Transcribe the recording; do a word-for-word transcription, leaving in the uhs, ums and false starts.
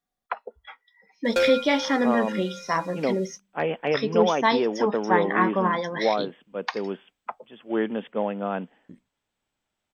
Mae creigiau Llanymddyfr Isaf yn cynnwys prydwysau tywtrain a gwlau o lechi. But there was just weirdness going on.